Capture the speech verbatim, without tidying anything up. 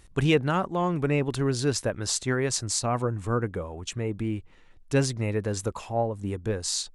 But he had not long been able to resist that mysterious and sovereign vertigo which may be designated as the call of the abyss.